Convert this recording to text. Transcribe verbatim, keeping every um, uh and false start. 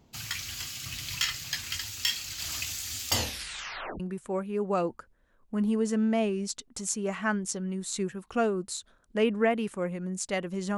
Before he awoke, when he was amazed to see a handsome new suit of clothes laid ready for him instead of his own.